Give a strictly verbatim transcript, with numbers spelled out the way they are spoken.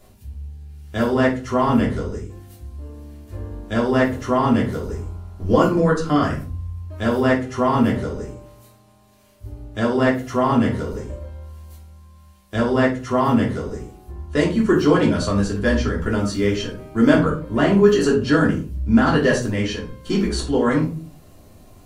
electronically, electronically. One more time, electronically, electronically, electronically. Thank you for joining us on this adventure in pronunciation. Remember, language is a journey, not a destination. Keep exploring.